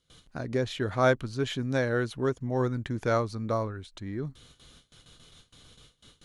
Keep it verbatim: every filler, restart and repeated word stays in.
I guess your high position there is worth more than two thousand dollars to you.